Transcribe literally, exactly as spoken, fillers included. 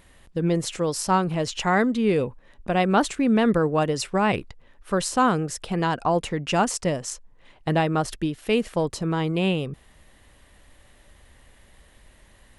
The minstrel's song has charmed you, but I must remember what is right, for songs cannot alter justice, and I must be faithful to my name.